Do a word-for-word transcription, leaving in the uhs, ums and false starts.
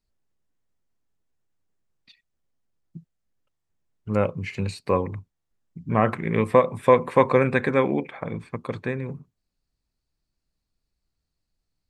لا مش تنس الطاولة. معاك. ف... ف... فكر انت كده وقول ح- فكر تاني و...